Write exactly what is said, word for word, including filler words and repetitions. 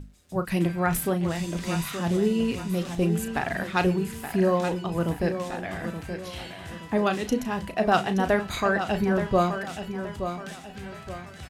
we're kind of wrestling with, okay, how do we make things better? How do we feel a little bit better? I wanted to talk about another part of your book, of your book, of your book.